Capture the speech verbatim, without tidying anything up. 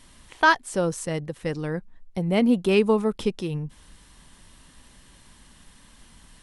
"Thought so," said the fiddler, and then he gave over kicking.